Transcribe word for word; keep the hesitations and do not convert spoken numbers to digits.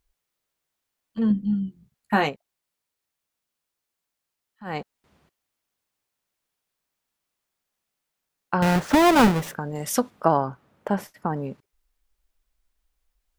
うんうん。はい。はい。ああ、そうなんですかね。そっか、確かに。